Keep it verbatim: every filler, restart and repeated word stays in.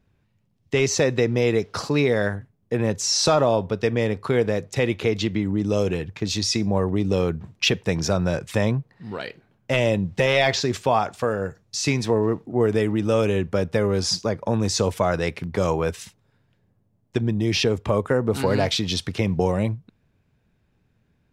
they said they made it clear, and it's subtle, but they made it clear that Teddy K G B reloaded because you see more reload chip things on the thing. Right. And they actually fought for scenes where where they reloaded, but there was like only so far they could go with the minutia of poker before mm-hmm. it actually just became boring.